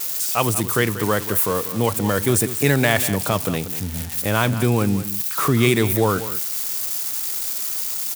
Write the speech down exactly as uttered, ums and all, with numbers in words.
I was the creative director for North America. It was an international company, mm-hmm. and I'm doing creative work